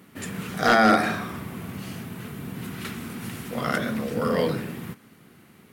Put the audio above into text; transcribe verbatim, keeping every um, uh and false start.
Uh, why in the world?